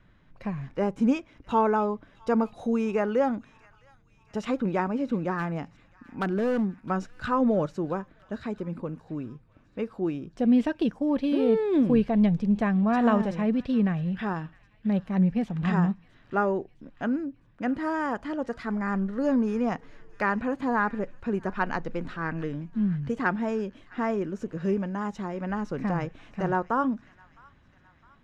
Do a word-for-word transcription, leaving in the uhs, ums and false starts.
ค่ะแต่ทีนี้พอเราจะมาคุยกันเรื่องจะใช้ถุงยางไม่ใช่ถุงยางเนี่ยมันเริ่มมาเข้าโหมดสู่ว่าแล้วใครจะเป็นคนคุยไม่คุยจะมีสักกี่คู่ที่คุยกันอย่างจริงจังว่าเราจะใช้วิธีไหนในการมีเพศสัมพันธ์เรางั้นงั้นถ้าถ้าเราจะทำงานเรื่องนี้เนี่ยการพัฒนาผลิตภัณฑ์อาจจะเป็นทางหนึ่งที่ทำให้ให้รู้สึกเฮ้ยมันน่าใช้มันน่าสนใจแต่เราต้อง